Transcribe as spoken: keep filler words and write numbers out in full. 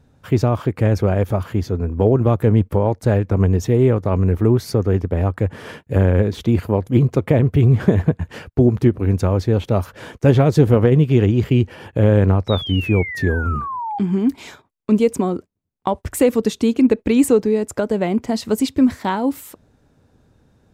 Sachen gegeben, so einfach in so einen Wohnwagen mit Vorzelt an einem See oder an einem Fluss oder in den Bergen. Äh, Stichwort Wintercamping boomt übrigens auch sehr stark. Das ist also für wenige Reiche äh, eine attraktive Option. Mhm. Und jetzt mal, abgesehen von den steigenden Preisen, die du jetzt gerade erwähnt hast, was ist beim Kauf